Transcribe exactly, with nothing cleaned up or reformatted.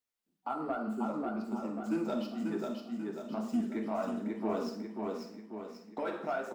Anleihen für das sind anstieg, ist anstieg, ist massiv gefallen, gefallen, gefallen, gefallen. Goldpreis